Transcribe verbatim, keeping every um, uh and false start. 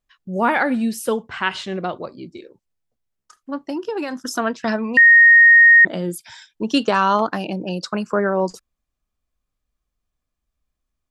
Why are you so passionate about what you do? Well, thank you again for so much for having me. Is Nikki Gal. I am a twenty-four year old